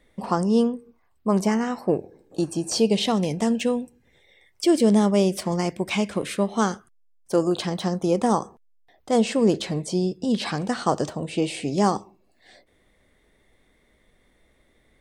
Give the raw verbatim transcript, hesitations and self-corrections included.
狂鹰、孟加拉虎以及七个少年当中，舅舅那位从来不开口说话，走路常常跌倒，但数理成绩异常的好的同学徐耀，